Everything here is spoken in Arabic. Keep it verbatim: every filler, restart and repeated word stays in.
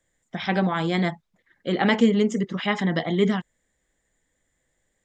في حاجه معينه. الاماكن اللي انت بتروحيها فانا بقلدها